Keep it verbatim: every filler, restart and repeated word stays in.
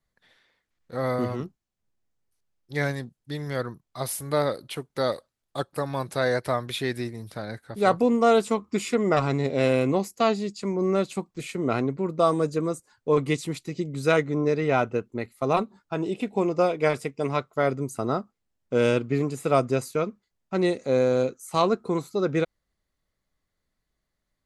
Hı Ee, hı. Yani bilmiyorum. Aslında çok da akla mantığa yatan bir şey değil internet kafe. Ya bunları çok düşünme hani e, nostalji için bunları çok düşünme. Hani burada amacımız o geçmişteki güzel günleri yad etmek falan. Hani iki konuda gerçekten hak verdim sana. E, birincisi radyasyon. Hani e, sağlık konusunda da bir